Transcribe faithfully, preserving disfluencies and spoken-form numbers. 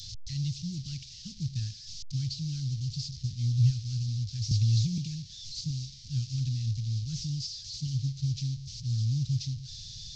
And if you would like help with that, my team and I would love to support you. We have live online classes via Zoom again, small uh, on-demand video lessons, small group coaching, one-on-one coaching.